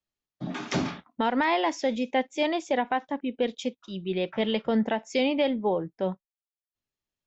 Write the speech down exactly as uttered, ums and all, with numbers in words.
Ma ormai la sua agitazione si era fatta più percettibile per le contrazioni del volto.